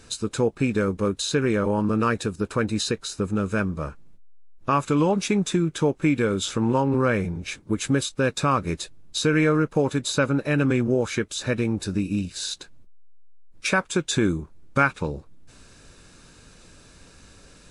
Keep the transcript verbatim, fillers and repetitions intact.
the torpedo boat Sirio on the night of the twenty-sixth of November. After launching two torpedoes from long range which missed their target, Sirio reported seven enemy warships heading to the east. Chapter two, Battle.